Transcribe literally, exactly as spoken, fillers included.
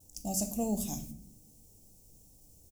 รอสักครู่ค่ะ